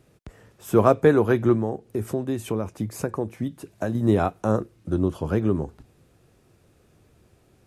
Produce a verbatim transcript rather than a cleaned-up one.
Ce rappel au règlement est fondé sur l'article cinquante-huit, alinéa un de notre règlement.